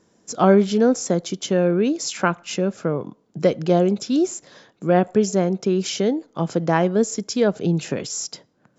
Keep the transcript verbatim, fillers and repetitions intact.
its original statutory structure from that guarantees representation of a diversity of interest.